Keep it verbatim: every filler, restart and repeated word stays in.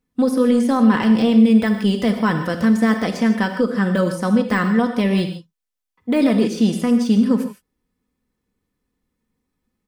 Một số lý do mà anh em nên đăng ký tài khoản và tham gia tại trang cá cược hàng đầu sáu mươi tám Lottery. Đây là địa chỉ xanh chín hộp.